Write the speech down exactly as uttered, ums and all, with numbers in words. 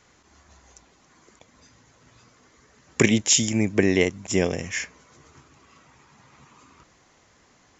причины блядь делаешь